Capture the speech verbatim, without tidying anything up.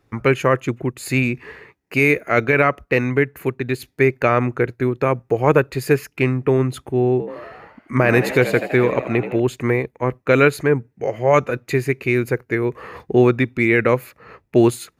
example shots you could see कि अगर आप टेन बिट फुटेज पे काम करते हो तो आप बहुत अच्छे से स्किन टोन्स को मैनेज कर सकते हो अपने पोस्ट में, और कलर्स में बहुत अच्छे से खेल सकते हो over the period of post